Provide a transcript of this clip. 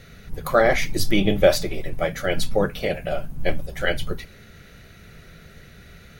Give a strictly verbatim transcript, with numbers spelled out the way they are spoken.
The crash is being investigated by Transport Canada and the Transportation